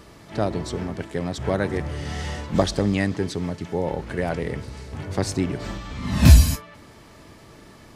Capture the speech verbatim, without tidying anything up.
Insomma, perché è una squadra che basta un niente, insomma, ti può creare fastidio.